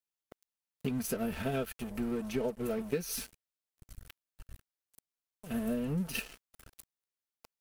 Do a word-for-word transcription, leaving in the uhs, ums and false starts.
things I have to do a job like this. And